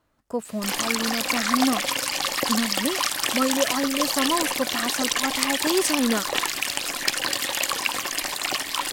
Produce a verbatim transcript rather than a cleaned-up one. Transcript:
को phone call लिन चाहन्नँ किनभने मैले अहिलेसम्म उसको पार्सल पठाएकै छैन।